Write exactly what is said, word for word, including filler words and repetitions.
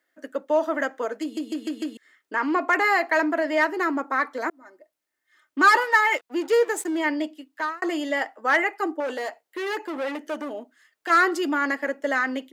போக விட போறது நம்ம பட கிளம்புறதையாவது நாம பார்க்கலாம் வாங்க. மறுநாள் விஜயதசமி அன்னைக்கு காலையில வழக்கம் போல கிழக்கு வெளுத்ததும் காஞ்சி மாநகரத்துல அன்னைக்கு